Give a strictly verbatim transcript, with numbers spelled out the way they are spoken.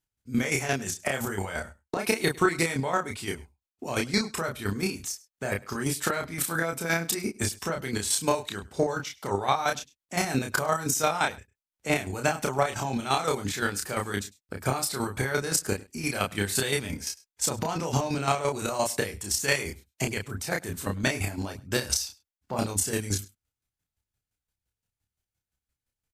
Mayhem is everywhere, like at your pregame barbecue. While you prep your meats, that grease trap you forgot to empty is prepping to smoke your porch, garage, and the car inside. And without the right home and auto insurance coverage, the cost to repair this could eat up your savings. So bundle home and auto with Allstate to save and get protected from mayhem like this. Bundled savings.